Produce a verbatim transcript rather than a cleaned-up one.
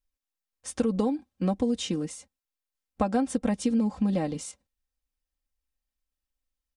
С трудом, но получилось. Поганцы противно ухмылялись.